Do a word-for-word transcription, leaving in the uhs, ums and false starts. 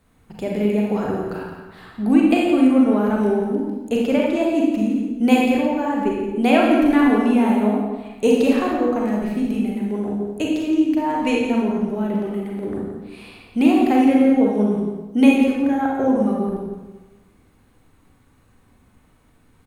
akĩambĩrĩria kũharũrũka. Ngui ĩkũirwo nĩ wara mũru, ĩkĩrekia hiti na ĩkĩrũga thĩ, nayo hiti na hũni yayo ĩkĩharũrũka na thibindi nene mũno, ĩkĩringa thĩ na mũrurumo warĩ mũnene mũno. Nĩ yekaire nĩ ruo mũno na ĩkĩgurara ũru magũrũ.